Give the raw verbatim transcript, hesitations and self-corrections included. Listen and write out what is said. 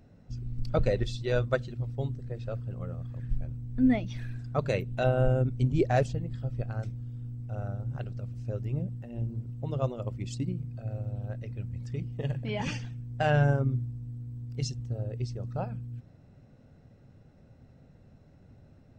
Oké, okay, dus je, wat je ervan vond, daar kan je zelf geen oordeel over vellen? Nee. Oké, okay, um, in die uitzending gaf je aan, uh, hadden we het over veel dingen. En onder andere over je studie, uh, econometrie. Ja. um, is, het, uh, is die al klaar?